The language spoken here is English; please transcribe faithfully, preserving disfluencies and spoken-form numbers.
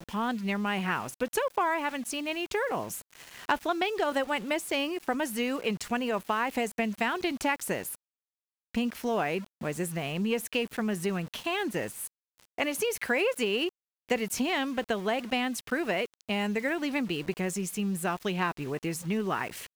pond near my house, but so far I haven't seen any turtles. A flamingo that went missing from a zoo in twenty oh five has been found in Texas. Pink Floyd was his name. He escaped from a zoo in Kansas. And it seems crazy that it's him, but the leg bands prove it, and they're going to leave him be because he seems awfully happy with his new life.